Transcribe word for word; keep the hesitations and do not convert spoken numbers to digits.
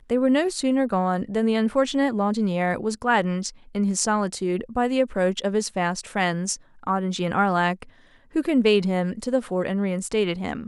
They were no sooner gone than the unfortunate Laudonnière was gladdened in his solitude by the approach of his fast friends, Ottigny and Arlac, who conveyed him to the fort and reinstated him.